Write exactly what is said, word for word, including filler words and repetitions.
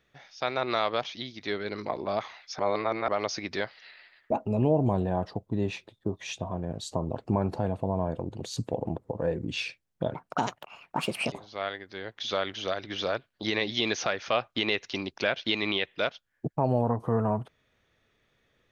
Senden ne haber? İyi gidiyor benim valla. Senden ne haber? Nasıl gidiyor? Ben de normal ya. Çok bir değişiklik yok işte hani standart. Manitayla falan ayrıldım. Spor mu spor ev iş. Yani başka hiçbir şey yok. Güzel gidiyor. Güzel güzel güzel. Yine yeni sayfa, yeni etkinlikler, yeni niyetler. Tam olarak öyle abi.